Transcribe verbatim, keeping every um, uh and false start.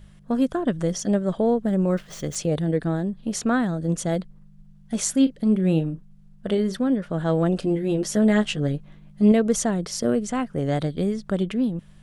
While he thought of this and of the whole metamorphosis he had undergone, he smiled and said, "I sleep and dream, but it is wonderful how one can dream so naturally, and know besides so exactly that it is but a dream."